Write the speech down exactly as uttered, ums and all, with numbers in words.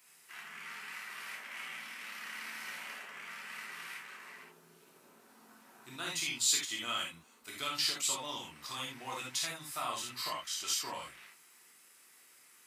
In nineteen sixty-nine, the gunships alone claimed more than ten thousand trucks destroyed.